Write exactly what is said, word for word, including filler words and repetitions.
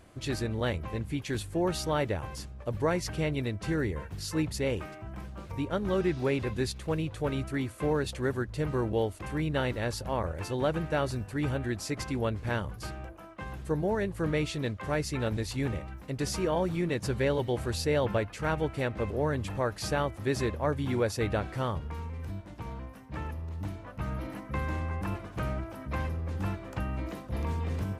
inches in length and features four slideouts, a Bryce Canyon interior, sleeps eight. The unloaded weight of this twenty twenty-three Forest River Timber Wolf thirty-nine S R is eleven thousand three hundred sixty-one pounds. For more information and pricing on this unit, and to see all units available for sale by Travel Camp of Orange Park South, visit R V U S A dot com.